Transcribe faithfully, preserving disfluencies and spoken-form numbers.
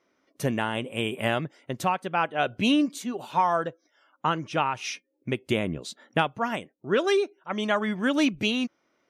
to nine a.m. and talked about uh, being too hard on Josh McDaniels. Now, Brian, really? I mean, are we really being